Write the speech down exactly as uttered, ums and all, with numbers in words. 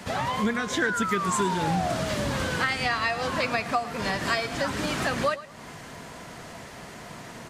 We're not sure it's a good decision. I, yeah, I will take my coconut. I just need some wood.